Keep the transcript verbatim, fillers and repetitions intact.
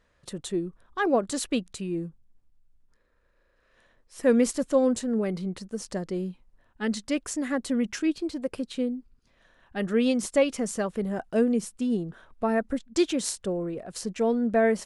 Tutu, I want to speak to you." So Mister Thornton went into the study, and Dixon had to retreat into the kitchen and reinstate herself in her own esteem by a prodigious story of Sir John Beresford's